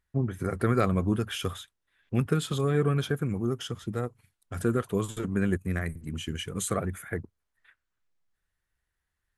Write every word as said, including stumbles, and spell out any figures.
بتعتمد على مجهودك الشخصي، وانت لسه صغير، وانا شايف ان مجهودك الشخصي ده هتقدر توظف بين الاتنين عادي، مش مش هيأثر عليك في حاجة.